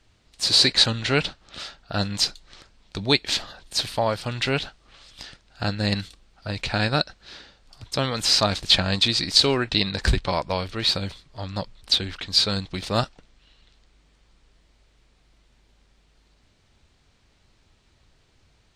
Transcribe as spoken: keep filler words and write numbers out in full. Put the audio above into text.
to six hundred, and the width to five hundred, and then okay that. I don't want to save the changes, it's already in the clip art library, so I'm not too concerned with that.